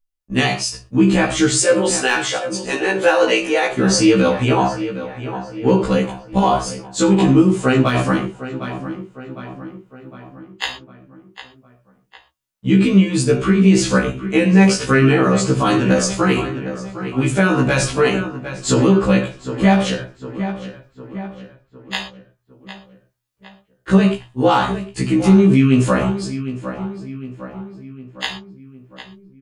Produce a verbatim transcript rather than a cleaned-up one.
Next, we capture several snapshots and then validate the accuracy of L P R. We'll click Pause so we can move frame by frame. You can use the previous frame and next frame arrows to find the best frame. We found the best frame, so we'll click Capture. Click Live to continue viewing frames.